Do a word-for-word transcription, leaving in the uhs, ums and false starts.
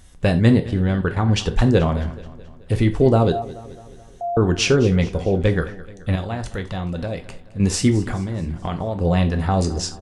That minute he remembered how much depended on him. If he pulled out, it would surely make the hole bigger, and at last break down the dike, and the sea would come in on all the land and houses.